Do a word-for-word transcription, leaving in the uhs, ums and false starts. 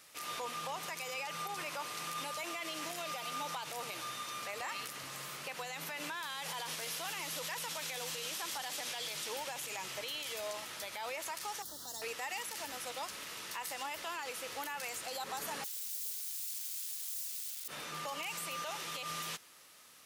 composta que llegue al público no tenga ningún organismo patógeno, ¿verdad? Que pueda enfermar a las personas en su casa porque lo utilizan para sembrar lechuga, cilantrillo, recao y esas cosas. Pues para evitar eso, pues nosotros hacemos estos análisis una vez. Ella pasa con éxito, que